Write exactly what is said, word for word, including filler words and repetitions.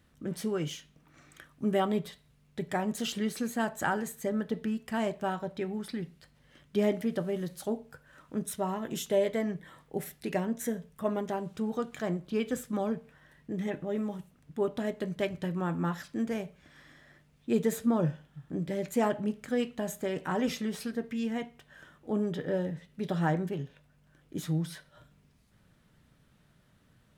wenn zu ist. Und wer nicht den ganzen Schlüsselsatz, alles zusammen dabei hatte, waren die Hausleute. Die wollten wieder zurück. Und zwar ist der dann auf die ganze Kommandantur gerannt. Jedes Mal. Dann hat man immer, die Mutter hat dann gedacht, was macht denn der? Jedes Mal. Und dann hat sie halt mitgekriegt, dass der alle Schlüssel dabei hat und äh, wieder heim will. Ins Haus.